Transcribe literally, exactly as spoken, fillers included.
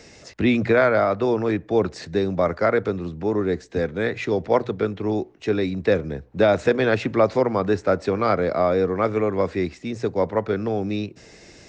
prin crearea a două noi porți de îmbarcare pentru zboruri externe și o poartă pentru cele interne. De asemenea, și platforma de staționare a aeronavelor va fi extinsă cu aproape nouă mii